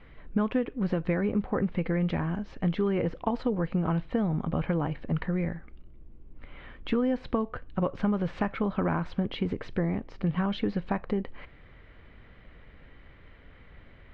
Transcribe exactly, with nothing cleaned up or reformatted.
Mildred was a very important figure in jazz, and Julia is also working on a film about her life and career. Julia spoke about some of the sexual harassment she's experienced and how she was affected